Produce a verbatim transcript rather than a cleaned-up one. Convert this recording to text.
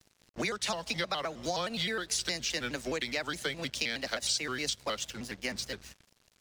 We are talking about a one-year extension and avoiding everything we can to have serious questions against it.